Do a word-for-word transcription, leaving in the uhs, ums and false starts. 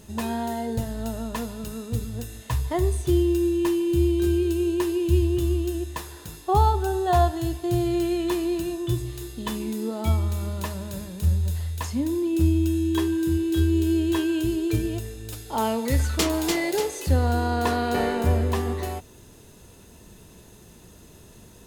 my love, and see all the lovely things you are to me. I wish for a little star